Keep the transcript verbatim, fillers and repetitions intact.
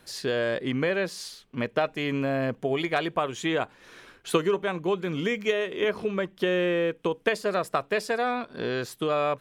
Σε ημέρες μετά την πολύ καλή παρουσία στο European Golden League έχουμε και το τέσσερα στα τέσσερα στα